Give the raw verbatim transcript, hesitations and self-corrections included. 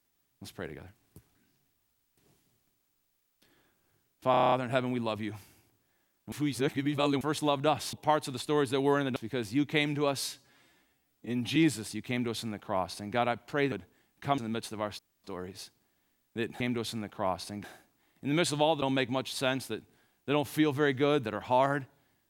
Let's pray together. Father in heaven, we love you. We first loved us. Parts of the stories that we're in, because you came to us in Jesus. You came to us in the cross. And God, I pray that come in the midst of our stories, that came to us in the cross. And in the midst of all that don't make much sense, that they don't feel very good, that are hard,